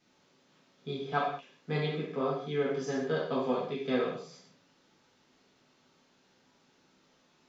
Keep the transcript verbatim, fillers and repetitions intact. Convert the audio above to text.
He helped many people he represented avoid the gallows.